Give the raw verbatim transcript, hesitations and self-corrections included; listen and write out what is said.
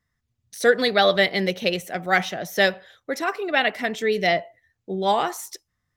certainly relevant in the case of Russia. So we're talking about a country that lost